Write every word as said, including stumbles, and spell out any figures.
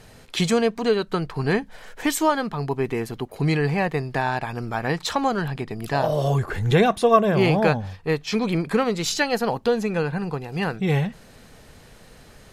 기존에 뿌려졌던 돈을 회수하는 방법에 대해서도 고민을 해야 된다라는 말을 첨언을 하게 됩니다. 어, 굉장히 앞서가네요. 예, 그러니까 예, 중국 임, 그러면 이제 시장에서는 어떤 생각을 하는 거냐면 예.